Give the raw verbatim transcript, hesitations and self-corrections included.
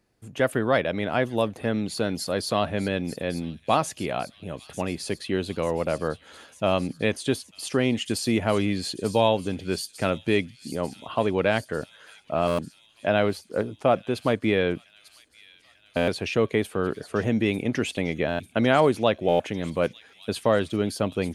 Jeffrey Wright. I mean, I've loved him since I saw him in in Basquiat, you know, twenty-six years ago or whatever. Um, it's just strange to see how he's evolved into this kind of big, you know, Hollywood actor. Um, and I was I thought this might be a as a showcase for for him being interesting again. I mean, I always like watching him, but as far as doing something